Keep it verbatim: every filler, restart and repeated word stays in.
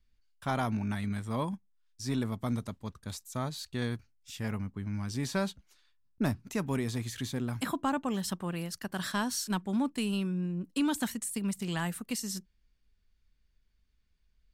Χαρά μου να είμαι εδώ. Ζήλευα πάντα τα podcast σας και χαίρομαι που είμαι μαζί σας. Ναι, τι απορίες έχεις, Χρυσέλα? Έχω πάρα πολλές απορίες. Καταρχάς, να πούμε ότι είμαστε αυτή τη στιγμή στη Λάιφο και συζητάμε